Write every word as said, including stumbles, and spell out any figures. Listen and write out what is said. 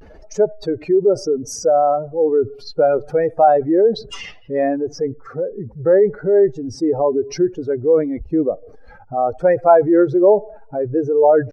trip to Cuba since uh, over about twenty-five years, and it's incre- very encouraging to see how the churches are growing in Cuba. Uh, twenty-five years ago, I visited a large